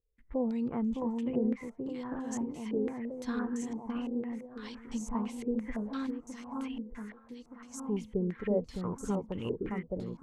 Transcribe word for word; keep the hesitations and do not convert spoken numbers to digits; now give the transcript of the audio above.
pouring endlessly in see her, I see her done nothing. I think I see her done. She's been threatened company, company.